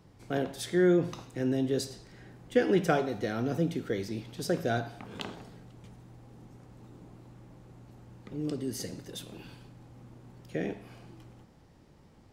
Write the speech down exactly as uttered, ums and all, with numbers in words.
line up the screw, and then just gently tighten it down. Nothing too crazy, just like that. And we'll do the same with this one. Okay.